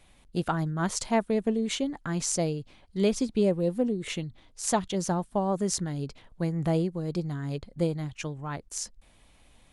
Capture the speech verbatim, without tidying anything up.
If I must have revolution, I say, let it be a revolution such as our fathers made when they were denied their natural rights.